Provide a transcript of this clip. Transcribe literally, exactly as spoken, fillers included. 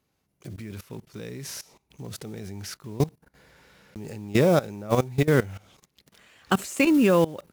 a beautiful place, most amazing school. And yeah, and now I'm here. I've seen your